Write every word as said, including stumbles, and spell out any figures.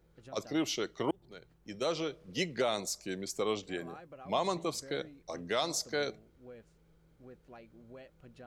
открывшая крупные и даже гигантские месторождения: Мамонтовское, Аганское,